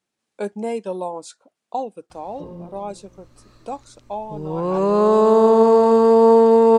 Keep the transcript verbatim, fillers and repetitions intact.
It Nederlânsk alvetal reizget dochs ôf nei harren.